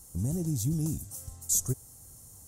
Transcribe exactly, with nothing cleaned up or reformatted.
amenities you need. Street